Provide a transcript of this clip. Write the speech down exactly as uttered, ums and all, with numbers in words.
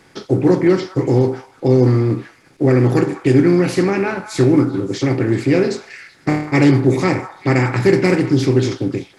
o propios, o, o, o a lo mejor que duren una semana, según lo que son las periodicidades, para empujar, para hacer targeting sobre esos contenidos.